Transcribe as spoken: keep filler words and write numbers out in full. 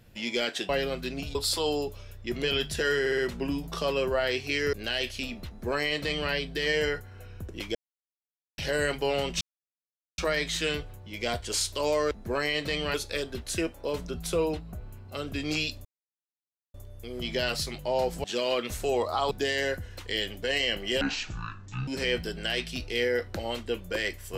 You got your white underneath, so your military blue color right here, Nike branding right there. You got herringbone traction. You got your star branding right at the tip of the toe underneath. And you got some off Jordan four out there, and bam, yeah, you have the Nike Air on the back for